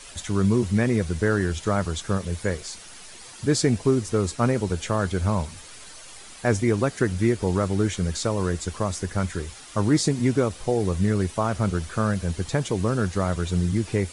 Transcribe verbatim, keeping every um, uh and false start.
to remove many of the barriers drivers currently face. This includes those unable to charge at home. As the electric vehicle revolution accelerates across the country, a recent YouGov poll of nearly five hundred current and potential learner drivers in the U K